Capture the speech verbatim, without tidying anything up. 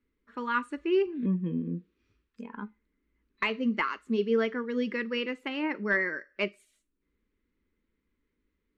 philosophy. Mm-hmm. Yeah. I think that's maybe like a really good way to say it, where it's